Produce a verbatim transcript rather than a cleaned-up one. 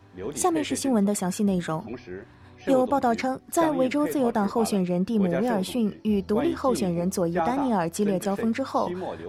下面是新闻的详细内容。有报道称，在维州自由党候选人蒂姆·威尔逊与独立候选人佐伊·丹尼尔激烈交锋之后，